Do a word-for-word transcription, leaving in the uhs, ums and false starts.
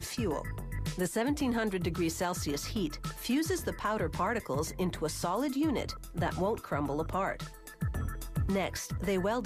Fuel. The seventeen hundred degrees Celsius heat fuses the powder particles into a solid unit that won't crumble apart. Next, they weld